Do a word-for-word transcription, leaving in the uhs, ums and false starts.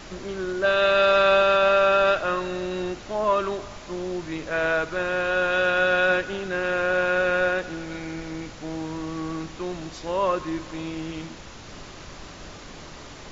إلا أن قالوا ائتوا بآبائنا إن كنتم صادقين